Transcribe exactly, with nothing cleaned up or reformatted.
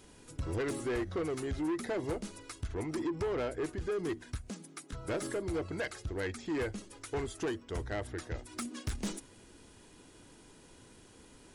to help their economies recover from the Ebola epidemic. That's coming up next right here on Straight Talk Africa.